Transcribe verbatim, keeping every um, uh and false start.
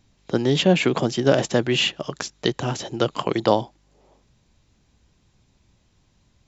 the nation should consider establishing a data centre corridor